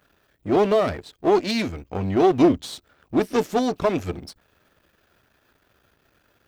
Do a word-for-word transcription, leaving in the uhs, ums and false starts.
your knives, or even on your boots, with the full confidence